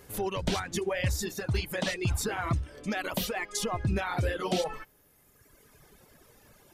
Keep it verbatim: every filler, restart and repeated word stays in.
For to blind your asses and leave at any time. Matter of fact, jump not at all.